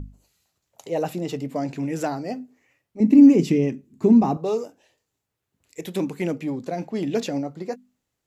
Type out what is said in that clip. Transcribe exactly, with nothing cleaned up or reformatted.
e alla fine c'è tipo anche un esame, mentre invece con Bubble è tutto un pochino più tranquillo, c'è un'applicazione